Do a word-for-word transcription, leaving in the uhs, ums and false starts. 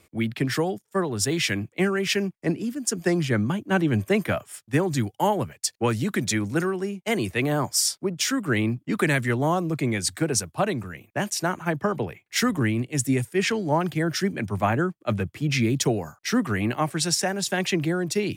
weed control, fertilization, aeration, and even some things you might not even think of. They'll do all of it, while you can do literally anything else. With TruGreen, you can have your lawn looking as good as a putting green. That's not hyperbole. TruGreen is the official lawn care treatment provider of the P G A Tour. TruGreen offers a satisfaction guarantee,